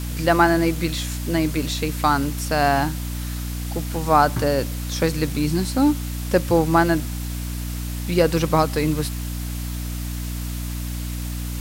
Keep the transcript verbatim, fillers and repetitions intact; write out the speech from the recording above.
Для мене найбільш, найбільший фан – це купувати щось для бізнесу. Типу, в мене є дуже багато інвестицій.